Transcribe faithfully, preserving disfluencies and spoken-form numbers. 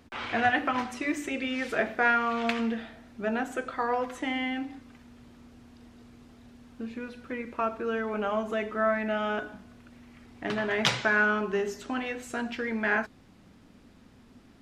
And then I found two C Ds. I found Vanessa Carlton. So she was pretty popular when I was like growing up. And then I found this twentieth Century Master.